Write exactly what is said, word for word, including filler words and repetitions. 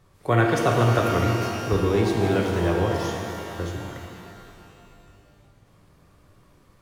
Quan aquesta planta ha florit, produeix milers de llavors, es mor.